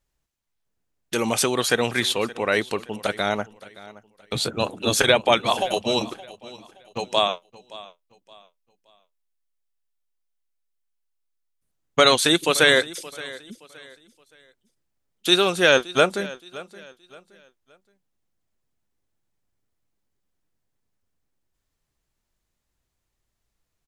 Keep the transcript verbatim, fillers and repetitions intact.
De lo más seguro sería un resort por ahí, por Punta Cana. Entonces, no, no sería para el bajo mundo, no para. Pero sí, fuese. Sí, don, sí, adelante.